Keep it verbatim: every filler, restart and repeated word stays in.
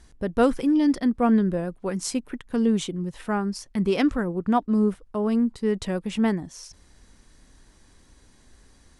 but both England and Brandenburg were in secret collusion with France, and the emperor would not move owing to the Turkish menace.